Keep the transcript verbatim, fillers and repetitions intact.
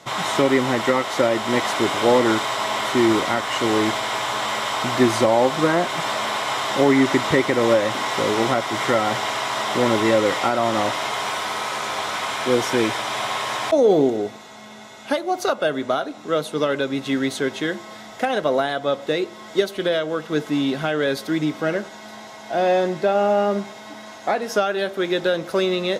sodium hydroxide mixed with water to actually dissolve that, or you could pick it away. So we'll have to try one or the other. I don't know. We'll see. Oh! Hey, what's up everybody? Russ with R W G Research here. Kind of a lab update. Yesterday I worked with the Hi-Res three D printer, and um, I decided after we get done cleaning it